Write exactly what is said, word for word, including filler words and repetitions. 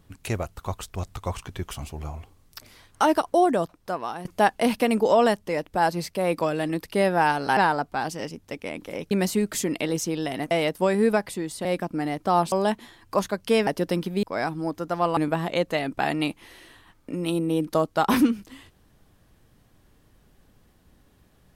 kevät kaksituhattakaksikymmentäyksi on sulle ollut? Aika odottava, että ehkä niin kuin olettiin, että pääsisi keikoille nyt keväällä. Keväällä pääsee sitten tekemään keikkoja. Viime syksyn eli silleen, että ei, että voi hyväksyä se, keikat menee taas olle, koska kevät jotenkin viikkoja, mutta tavallaan nyt vähän eteenpäin, niin, niin, niin tota...